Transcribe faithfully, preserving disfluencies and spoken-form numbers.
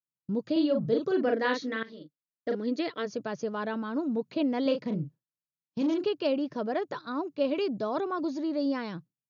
मूंखे इहो बिल्कुल बर्दाश्त नाहे त मुंहिंजे आसे-पासे वारा माण्हू मूंखे न लेखनि। हिननि खे कहिड़ी ख़बर त आउं कहिड़े दौर मां गुज़री रही आहियां।